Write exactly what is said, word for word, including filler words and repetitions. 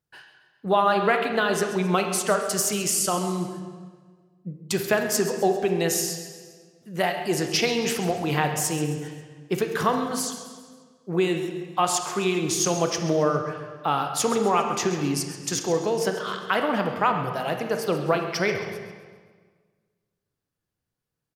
While I recognize that we might start to see some defensive openness that is a change from what we had seen, if it comes with us creating so much more, uh, so many more opportunities to score goals, then I don't have a problem with that. I think that's the right trade-off.